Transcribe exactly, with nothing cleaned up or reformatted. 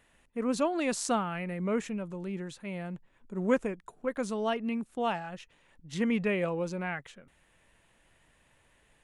It was only a sign, a motion of the leader's hand, but with it, quick as a lightning flash, Jimmy Dale was in action.